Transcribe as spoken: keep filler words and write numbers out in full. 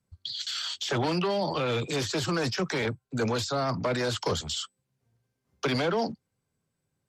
Segundo, eh, este es un hecho que demuestra varias cosas. Primero,